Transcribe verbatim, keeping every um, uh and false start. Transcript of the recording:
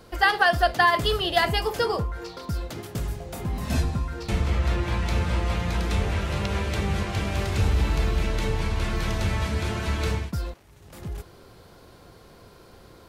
फारूक सत्तार की मीडिया से गुफ्तगू।